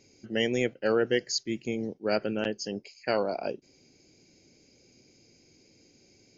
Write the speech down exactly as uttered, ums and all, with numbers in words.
mainly of Arabic-speaking Rabbanites and Karaites.